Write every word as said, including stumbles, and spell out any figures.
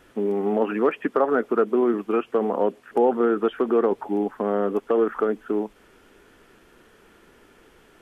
Możliwości prawne, które były już zresztą od połowy zeszłego roku, zostały w końcu